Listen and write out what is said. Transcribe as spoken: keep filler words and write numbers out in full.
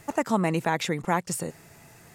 ethical manufacturing practices.